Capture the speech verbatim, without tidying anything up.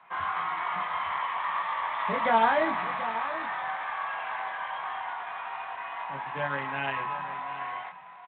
Hey guys. Hey guys. That's very nice.